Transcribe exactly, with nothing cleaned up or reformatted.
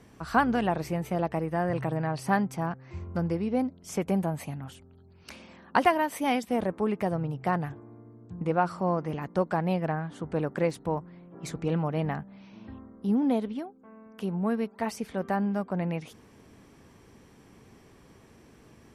trabajando en la Residencia de la Caridad del Cardenal Sancha, donde viven setenta ancianos. Altagracia es de República Dominicana. Debajo de la toca negra, su pelo crespo y su piel morena, y un nervio que mueve casi flotando con energía.